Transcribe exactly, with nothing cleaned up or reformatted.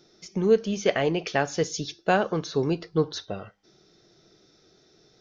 ist nur diese eine Klasse sichtbar und somit nutzbar.